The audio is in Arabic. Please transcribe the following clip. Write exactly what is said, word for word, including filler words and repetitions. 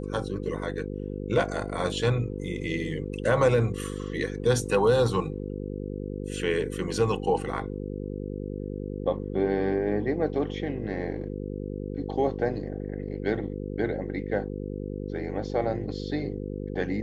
حد قلت له حاجة، لا، عشان أملا في إحداث توازن في في ميزان القوى في العالم. طب آه، ليه ما تقولش إن في قوة تانية يعني غير غير أمريكا، زي مثلا الصين، بالتالي